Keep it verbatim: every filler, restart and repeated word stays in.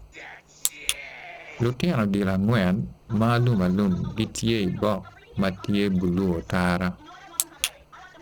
Lutino dyel angwen ma alum alum gitye i bok ma tye bulu otara.